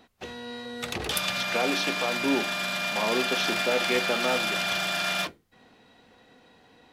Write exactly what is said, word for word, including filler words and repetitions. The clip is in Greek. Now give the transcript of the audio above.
Σκάλισε παντού, μα όλα τα σιρτάρια ήταν άδεια.